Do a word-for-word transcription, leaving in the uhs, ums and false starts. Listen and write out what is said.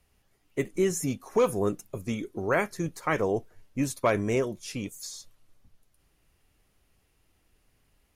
It is the equivalent of the Ratu title used by male chiefs.